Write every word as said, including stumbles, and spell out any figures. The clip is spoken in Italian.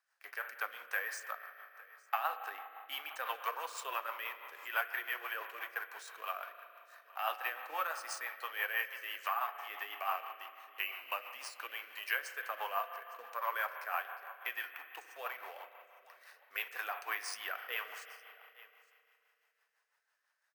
che capitano in testa, altri imitano grossolanamente i lacrimevoli autori crepuscolari, altri ancora si sentono eredi dei vati e dei bardi e imbandiscono indigeste tavolate con parole arcaiche e del tutto fuori luogo, mentre la poesia è un